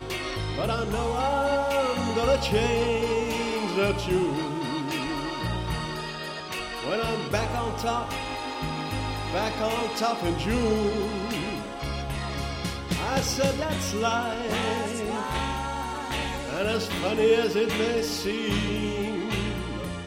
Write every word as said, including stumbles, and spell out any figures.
But I know I'm gonna change the tune when I'm back on top, back on top in June. I said that's life, and as funny as it may seem,